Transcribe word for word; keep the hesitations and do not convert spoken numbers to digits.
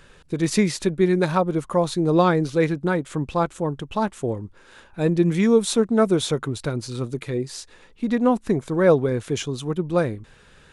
The deceased had been in the habit of crossing the lines late at night from platform to platform, and in view of certain other circumstances of the case, he did not think the railway officials were to blame.